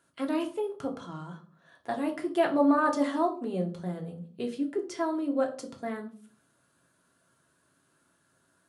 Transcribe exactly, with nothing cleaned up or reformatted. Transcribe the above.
And I think, Papa, that I could get Mama to help me in planning if you could tell me what to plan.